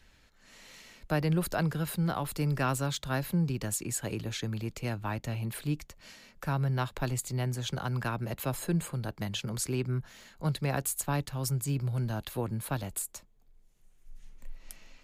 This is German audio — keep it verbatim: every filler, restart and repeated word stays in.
Bei den Luftangriffen auf den Gazastreifen, die das israelische Militär weiterhin fliegt, kamen nach palästinensischen Angaben etwa fünfhundert Menschen ums Leben und mehr als zweitausendsiebenhundert wurden verletzt.